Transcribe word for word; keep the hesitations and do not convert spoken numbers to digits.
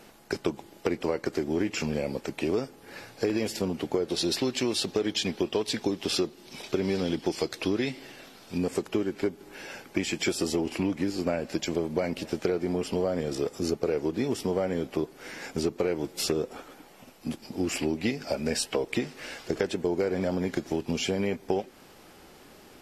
като при това категорично няма такива. Единственото, което се е случило, са парични потоци, които са преминали по фактури. На фактурите пише, че са за услуги. Знаете, че в банките трябва да има основания за, за преводи. Основанието за превод са услуги, а не стоки. Така че България няма никакво отношение по